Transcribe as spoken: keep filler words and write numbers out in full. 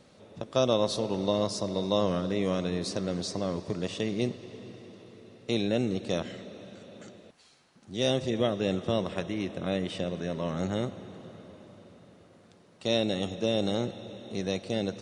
فقال رسول الله صلى الله عليه وآله وسلم اصنعوا كل شيء إلا النكاح. جاء في بعض ألفاظ حديث عائشة رضي الله عنها: كان إحدانا إذا كانت